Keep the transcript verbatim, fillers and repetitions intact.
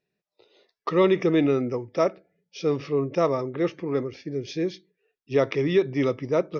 Crònicament endeutat, s'enfrontava amb greus problemes financers, ja que havia dilapidat les